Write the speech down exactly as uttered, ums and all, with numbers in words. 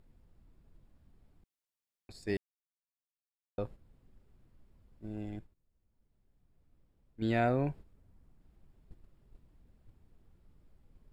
Sí. Eh, miado.